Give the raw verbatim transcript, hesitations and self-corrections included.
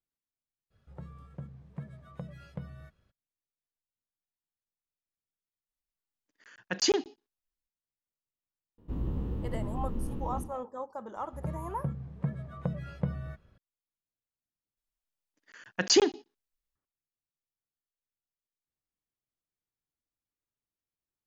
اتشين. ايه ده؟ يعني هما بيسيبوا اصلا كوكب الارض كده هنا؟ اتشين.